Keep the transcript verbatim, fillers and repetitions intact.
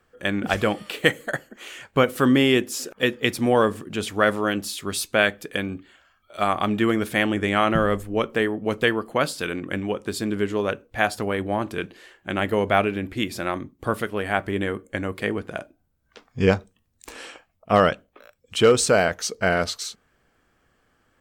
and I don't care. But for me, it's it, it's more of just reverence, respect, and uh, I'm doing the family the honor of what they what they requested and, and what this individual that passed away wanted. And I go about it in peace, and I'm perfectly happy and, and okay with that. Yeah. All right. Joe Sachs asks,